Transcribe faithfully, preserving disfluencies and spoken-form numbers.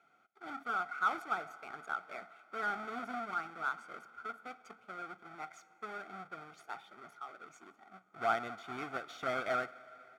And for our Housewives fans out there, there are amazing wine glasses, perfect to pair with your next pour and binge session this holiday season. Wine and Cheese at Shea Eric